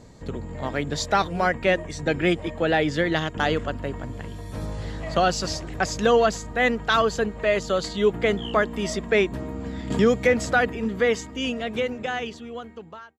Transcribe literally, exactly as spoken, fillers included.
True. Okay, the stock market is the great equalizer. Lahat tayo pantay-pantay. So as, as low as ten thousand pesos, you can participate. You can start investing. Again guys, we want to bat.